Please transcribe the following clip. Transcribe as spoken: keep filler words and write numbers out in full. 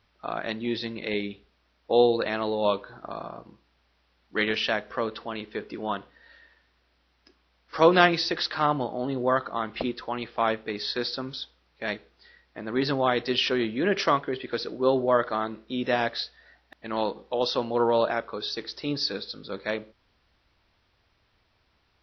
uh, and using a old analog um, Radio Shack Pro twenty fifty-one. Pro ninety-six COM will only work on P twenty-five based systems. Okay, and the reason why I did show you Unitrunker is because it will work on E DACs and all, also Motorola APCO sixteen systems. Okay.